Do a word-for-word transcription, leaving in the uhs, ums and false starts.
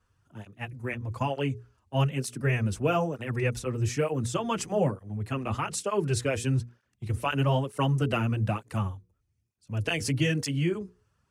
I'm at Grant McCauley on Instagram as well, and every episode of the show and so much more. When we come to hot stove discussions, you can find it all at from the diamond dot com. So my thanks again to you.